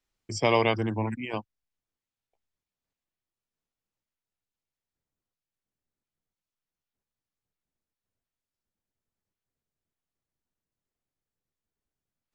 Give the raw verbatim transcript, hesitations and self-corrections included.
Ti sei laureato in economia?